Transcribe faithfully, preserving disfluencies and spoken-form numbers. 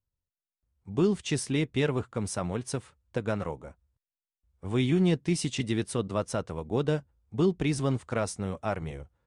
Был в числе первых комсомольцев Таганрога. В июне тысяча девятьсот двадцатого года был призван в Красную армию,